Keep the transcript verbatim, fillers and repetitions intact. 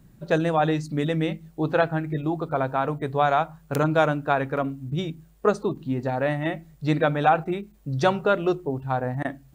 चलने वाले इस मेले में उत्तराखंड के लोक कलाकारों के द्वारा रंगारंग कार्यक्रम भी प्रस्तुत किए जा रहे हैं, जिनका मेलार्थी जमकर लुत्फ उठा रहे हैं।